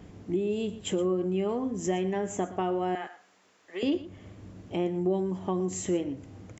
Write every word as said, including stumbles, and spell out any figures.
Lee Choo Neo Zainal Sapari and Wong Hong Suen.